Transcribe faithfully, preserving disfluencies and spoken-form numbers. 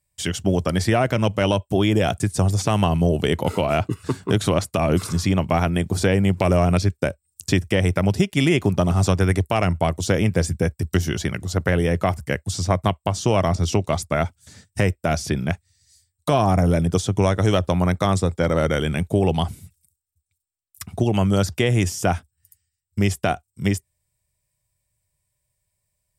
yksi muuta, niin siinä aika nopea loppuu idea, että sitten se on sitä samaa movia koko ajan. Yksi vastaan yksi, niin siinä on vähän niin kuin se ei niin paljon aina sitten siitä kehitä. Mutta hikiliikuntanahan se on tietenkin parempaa, kun se intensiteetti pysyy siinä, kun se peli ei katkea, kun sä saat nappaa suoraan sen sukasta ja heittää sinne kaarelle, niin tuossa on kyllä aika hyvä tuommoinen kansanterveydellinen kulma. Kulma myös kehissä, mistä, mistä